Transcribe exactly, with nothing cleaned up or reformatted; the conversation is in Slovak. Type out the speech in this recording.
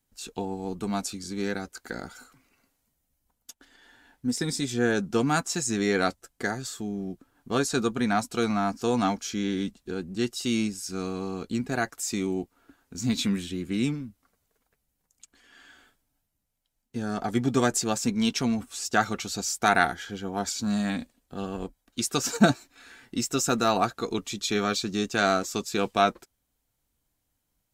o domácich zvieratkách. Myslím si, že domáce zvieratka sú veľmi dobrý nástroj na to naučiť deti z interakciu s niečím živým a vybudovať si vlastne k niečomu vzťah, o čo sa staráš. Že vlastne uh, isto, sa, isto sa dá ľahko určiť, či je vaše dieťa sociopat